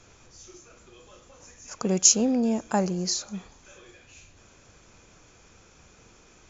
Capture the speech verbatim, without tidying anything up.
включи мне алису